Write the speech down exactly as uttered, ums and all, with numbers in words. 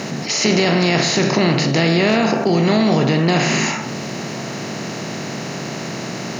Ces dernières se comptent d'ailleurs au nombre de neuf.